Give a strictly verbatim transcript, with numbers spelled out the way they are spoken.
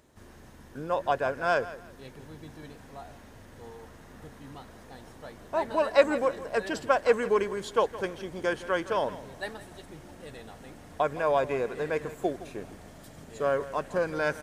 Not, I don't know. Yeah, because we've been doing it for like for a good few months, going straight. Oh, well, everybody, just about everybody we've stopped thinks you can go straight on. They must have just been put in, I think. I've no idea, but they make a fortune. So I'd turn left.